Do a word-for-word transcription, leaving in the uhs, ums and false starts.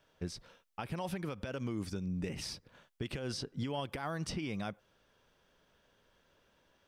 is. I cannot think of a better move than this, because you are guaranteeing... I